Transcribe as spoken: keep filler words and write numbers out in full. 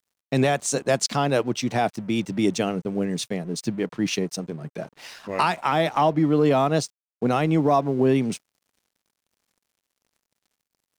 And that's that's kind of what you'd have to be to be a Jonathan Winters fan, is to be, appreciate something like that. Right. I, I, I'll be really honest. When I knew Robin Williams